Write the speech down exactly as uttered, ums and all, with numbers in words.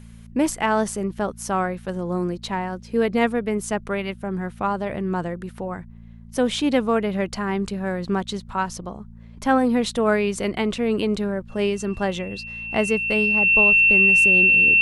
Miss Allison felt sorry for the lonely child who had never been separated from her father and mother before, so she devoted her time to her as much as possible, telling her stories and entering into her plays and pleasures as if they had both been the same age.